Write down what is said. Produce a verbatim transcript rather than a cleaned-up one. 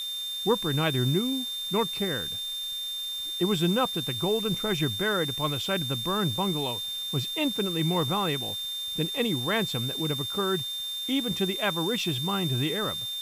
Werper neither knew nor cared. It was enough that the golden treasure buried upon the site of the burned bungalow was infinitely more valuable than any ransom that would have occurred even to the avaricious mind of the Arab.